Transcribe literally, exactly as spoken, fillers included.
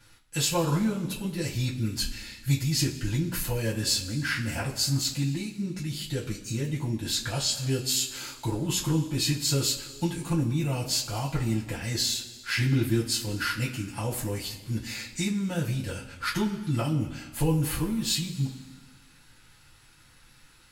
Es war rührend und erhebend, wie diese Blinkfeuer des Menschenherzens gelegentlich der Beerdigung des Gastwirts, Großgrundbesitzers und Ökonomierats Gabriel Geis, Schimmelwirts von Schnecking, aufleuchteten, immer wieder, stundenlang, von früh sieben